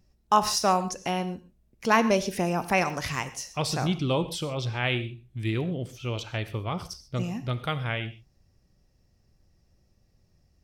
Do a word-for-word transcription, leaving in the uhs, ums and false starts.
afstand en klein beetje vij- vijandigheid. Als het Zo. niet loopt zoals hij wil of zoals hij verwacht, dan, ja. dan kan hij